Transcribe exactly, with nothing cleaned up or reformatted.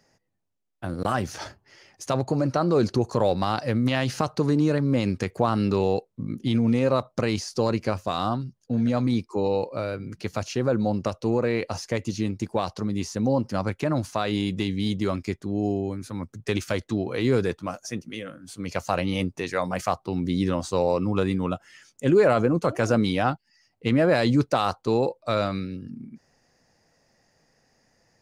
Live. Stavo commentando il tuo croma e mi hai fatto venire in mente quando in un'era preistorica fa un mio amico eh, che faceva il montatore a Sky T G ventiquattro mi disse: Monti, ma perché non fai dei video anche tu, insomma te li fai tu? E io ho detto: ma senti, io non so mica fare niente, cioè, ho mai fatto un video, non so nulla di nulla. E lui era venuto a casa mia e mi aveva aiutato um,